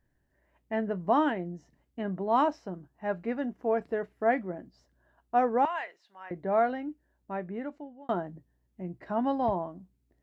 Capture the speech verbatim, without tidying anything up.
And the vines in blossom have given forth their fragrance. Arise, my darling, my beautiful one, and come along.